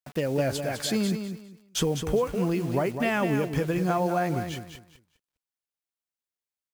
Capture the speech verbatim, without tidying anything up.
their last vaccine. So importantly, right now we are pivoting our language.